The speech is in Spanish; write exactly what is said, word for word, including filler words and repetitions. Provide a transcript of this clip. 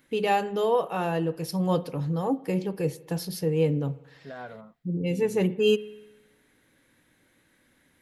inspirando a lo que son otros, ¿no? ¿Qué es lo que está sucediendo? Claro. En ese Y sentido,